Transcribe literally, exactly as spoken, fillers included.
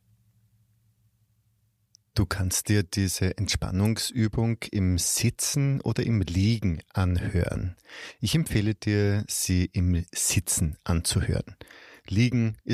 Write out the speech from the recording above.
Du kannst dir diese Entspannungsübung im Sitzen oder im Liegen anhören. Ich empfehle dir, sie im Sitzen anzuhören. Liegen ist